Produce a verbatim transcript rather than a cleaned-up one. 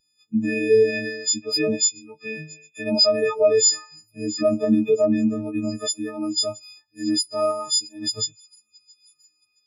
de situaciones, es lo que queremos saber cuál es el planteamiento también del gobierno de Castilla-La Mancha en esta, en esta situación.